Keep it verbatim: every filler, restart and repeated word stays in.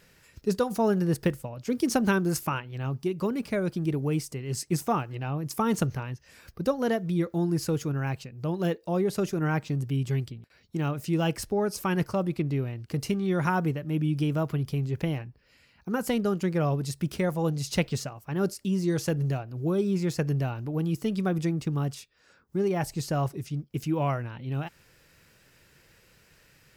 Just don't fall into this pitfall. Drinking sometimes is fine, you know. Get, going to karaoke and getting wasted is, is fun, you know. It's fine sometimes. But don't let it be your only social interaction. Don't let all your social interactions be drinking. You know, if you like sports, find a club you can do in. Continue your hobby that maybe you gave up when you came to Japan. I'm not saying don't drink at all, but just be careful and just check yourself. I know it's easier said than done. Way easier said than done. But when you think you might be drinking too much, really ask yourself if you if you are or not, you know.